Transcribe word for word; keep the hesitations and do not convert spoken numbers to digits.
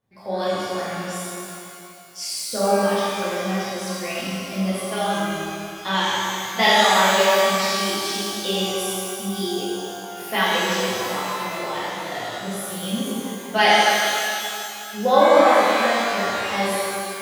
Cold forms so much closer to the spring in this film, uh, that in a lot of ways, I think she she is the foundation of a lot of a lot of the the scenes, but Lola as a character has